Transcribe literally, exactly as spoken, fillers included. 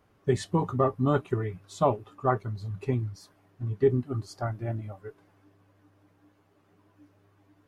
They spoke about Mercury, salt, dragons and kings, and he didn't understand any of it.